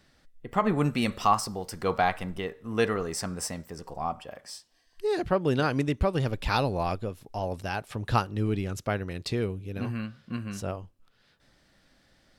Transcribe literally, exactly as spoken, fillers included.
it probably wouldn't be impossible to go back and get literally some of the same physical objects. Yeah, probably not. I mean, they probably have a catalog of all of that from continuity on Spider-Man two, you know? Mm-hmm, mm-hmm. So,